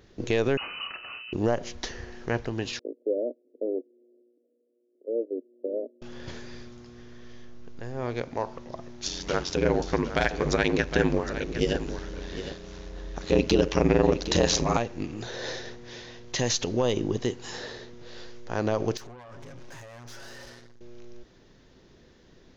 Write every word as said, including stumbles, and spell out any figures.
together, wrapped, wrap them in short. Now I got marker lights. Now I still gotta work on the back ones. I ain't got them working yet. I gotta get up on there with the test light and test away with it. Find out which one I gotta have.